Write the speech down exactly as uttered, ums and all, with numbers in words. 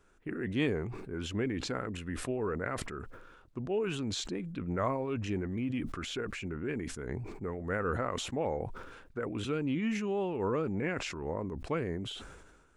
Here again, as many times before and after, the boy's instinctive knowledge and immediate perception of anything, no matter how small, that was unusual or unnatural on the plains